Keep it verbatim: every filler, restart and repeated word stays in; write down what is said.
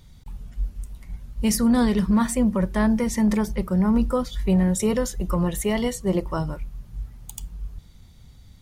Es uno de los más importantes centros económicos, financieros y comerciales del Ecuador.